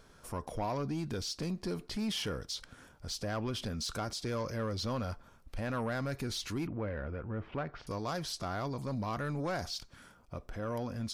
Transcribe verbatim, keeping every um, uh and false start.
for quality, distinctive T-shirts. Established in Scottsdale, Arizona, Panoramic is streetwear that reflects the lifestyle of the modern West. Apparel and